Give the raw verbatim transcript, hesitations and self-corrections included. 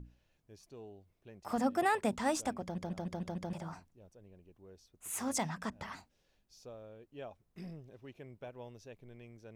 孤独なんて大したことんとんとんとんとんとんけど、そうじゃなかった。